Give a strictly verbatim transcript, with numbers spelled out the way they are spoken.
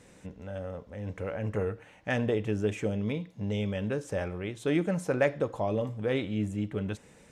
uh, enter enter and it is uh, showing me name and the salary. So you can select the column, very easy to understand.